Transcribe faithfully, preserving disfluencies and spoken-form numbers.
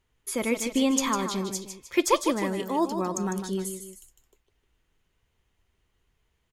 considered to be intelligent, particularly Old World monkeys.